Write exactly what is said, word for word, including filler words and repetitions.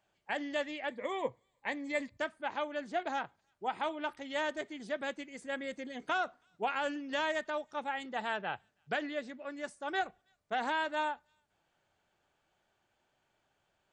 الذي أدعوه أن يلتف حول الجبهة وحول قيادة الجبهة الإسلامية للإنقاذ، وأن لا يتوقف عند هذا بل يجب أن يستمر. فهذا